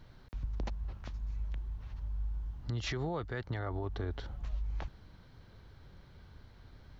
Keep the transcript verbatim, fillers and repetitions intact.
ничего опять не работает